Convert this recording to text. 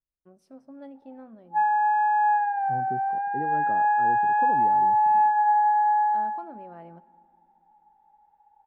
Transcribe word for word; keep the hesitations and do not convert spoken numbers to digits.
私もそんなに気にならないです。あ、本当ですか。え、でもなんか、あれですよね。好みはありますよね。あ、好みはあります。